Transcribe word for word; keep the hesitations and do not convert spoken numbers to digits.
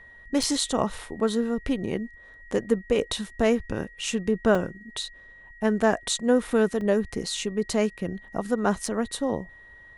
Missus Toff was of opinion that the bit of paper should be burnt, and that no further notice should be taken of the matter at all.